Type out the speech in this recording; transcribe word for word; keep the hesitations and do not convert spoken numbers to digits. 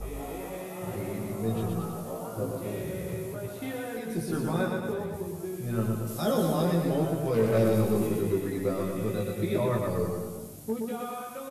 To survive it, you know, I don't mind multiplayer having a little bit of a rebound, but in a V R mode,